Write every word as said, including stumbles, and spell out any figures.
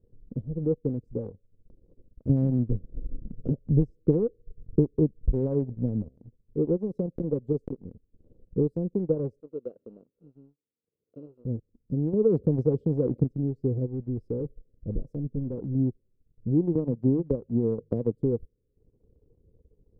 I had to work the next day. And uh, this thought, it, it plagued my mind. It wasn't something that just hit me. It was something that I still did that for now. Mm-hmm. Mm-hmm. Like, and you know those conversations that you continuously have with yourself about something that you really want to do, but you're either too